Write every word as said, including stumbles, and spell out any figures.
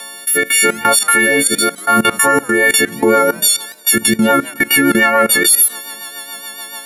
Fiction has created an unappropriated world. It did not have to do